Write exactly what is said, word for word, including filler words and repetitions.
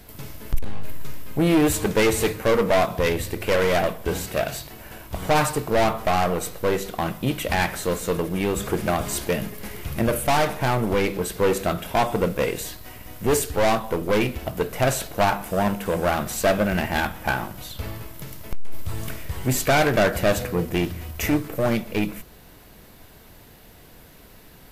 We used the basic Protobot base to carry out this test. A plastic lock bar was placed on each axle so the wheels could not spin, and a five pound weight was placed on top of the base. This brought the weight of the test platform to around seven and a half pounds. We started our test with the two point eight